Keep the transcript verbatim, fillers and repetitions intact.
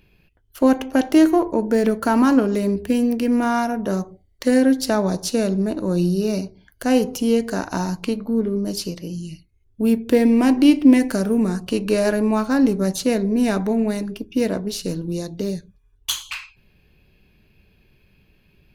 Put pa tiku obedo ka ma lulim piny gimaro dok tero cawa acel me o iye ka itye ka a ki gulu me cito iye. Wi pem madit me Karuma kigero i mwaka alip acel mia abongwen ki pyera abicel wiye adek.